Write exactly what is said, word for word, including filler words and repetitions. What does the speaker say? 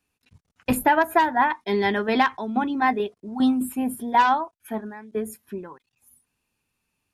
Está basada en la novela homónima de Wenceslao Fernández Flórez.